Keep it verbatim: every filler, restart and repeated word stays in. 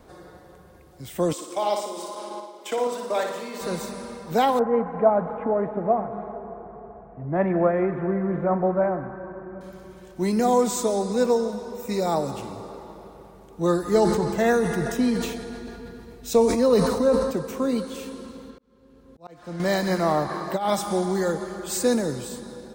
His first apostles, chosen by Jesus, validates God's choice of us. In many ways, we resemble them. We know so little theology. We're ill-prepared to teach, so ill-equipped to preach. Like the men in our gospel, we are sinners